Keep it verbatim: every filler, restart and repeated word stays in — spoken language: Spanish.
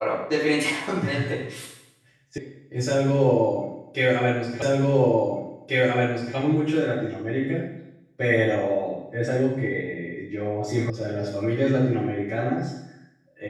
Pero definitivamente. Es algo que, a ver, nos es algo que, a ver, nos quejamos mucho de Latinoamérica, pero es algo que yo siempre, o sea, las familias latinoamericanas